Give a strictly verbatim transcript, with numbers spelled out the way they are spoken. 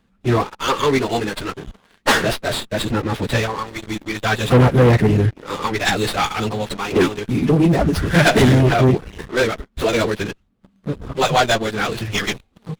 You know, I, I don't read no almanacs or nothing. That's that's that's just not my forte. I don't read, read, read the digest. I'm not very accurate either. I don't read the atlas. I, I don't go off the buying calendar. You don't read the atlas? No, really, Robert. So I got words in it. Why, why did that word in the atlas? You can't read it.